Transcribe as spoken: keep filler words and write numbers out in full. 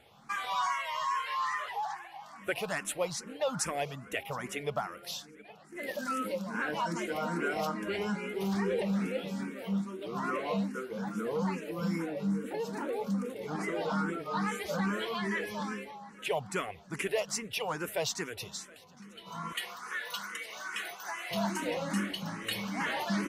The cadets waste no time in decorating the barracks. Job done. The cadets enjoy the festivities.